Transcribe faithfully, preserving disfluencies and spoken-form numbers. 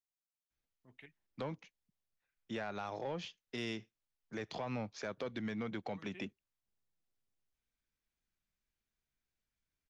Ok. Donc, il y a la roche et les trois noms. C'est à toi de maintenant de Ok. compléter.